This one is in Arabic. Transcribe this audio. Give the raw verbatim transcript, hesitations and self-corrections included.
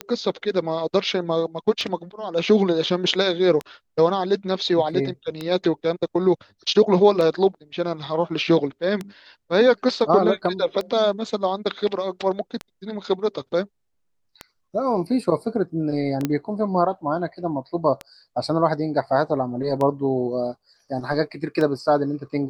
قصه بكده، ما اقدرش، ما, ما كنتش مجبور على شغل عشان مش لاقي غيره. لو انا عليت نفسي وعليت اوكي. امكانياتي والكلام ده كله، الشغل هو اللي هيطلبني مش انا اللي هروح للشغل، فاهم؟ فهي القصه اه كلها لا كم. كده. فانت مثلا لو عندك خبره اكبر ممكن تديني من خبرتك، فاهم؟ لا هو مفيش، هو فكرة إن يعني بيكون في مهارات معينة كده مطلوبة عشان الواحد ينجح في حياته العملية برضو. آه، يعني حاجات كتير كده بتساعد إن أنت تنجح.